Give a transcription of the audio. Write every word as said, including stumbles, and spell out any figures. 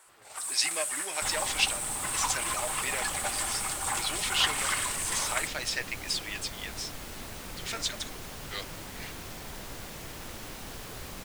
Sima Blue hat sie auch verstanden. Es ist halt auch weder dieses philosophische noch dieses Sci-Fi-Setting ist so jetzt wie jetzt. So fand ich ganz gut. Ja.